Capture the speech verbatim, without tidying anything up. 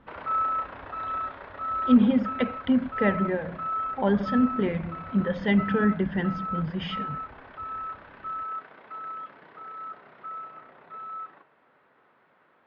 In his active career, Olsen played in the central defence position.